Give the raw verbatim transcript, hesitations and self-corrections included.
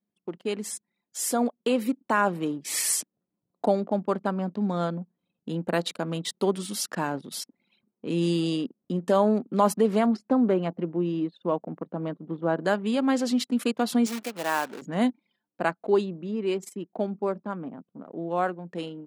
porque eles são evitáveis com o comportamento humano em praticamente todos os casos. E então nós devemos também atribuir isso ao comportamento do usuário da via, mas a gente tem feito ações integradas, né, para coibir esse comportamento. O órgão tem